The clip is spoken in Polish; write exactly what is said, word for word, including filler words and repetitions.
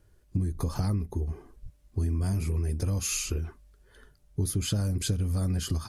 Mój kochanku, mój mężu najdroższy, usłyszałem przerywany szlochami